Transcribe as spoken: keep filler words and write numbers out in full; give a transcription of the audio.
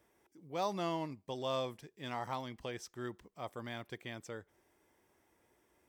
well-known, beloved in our Howling Place group uh, for Man Up to Cancer.